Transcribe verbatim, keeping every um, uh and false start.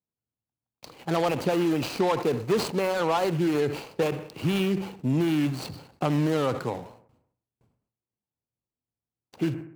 And I want to tell you in short that this man right here, that he needs a miracle. He